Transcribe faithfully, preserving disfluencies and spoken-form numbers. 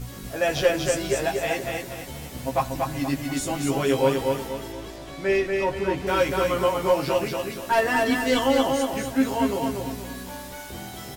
à la jalousie, à la haine, en particulier des puissants du roi héros. Mais dans tous les cas, et comme un moment aujourd'hui, à l'indifférence du plus grand nombre.